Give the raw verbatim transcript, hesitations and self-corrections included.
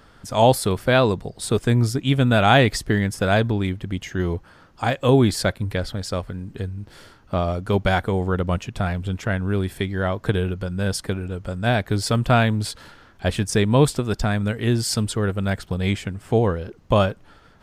It's also fallible. So things even that I experienced that I believe to be true, I always second guess myself and, and uh, go back over it a bunch of times and try and really figure out, could it have been this? Could it have been that? Because sometimes, I should say most of the time, there is some sort of an explanation for it. But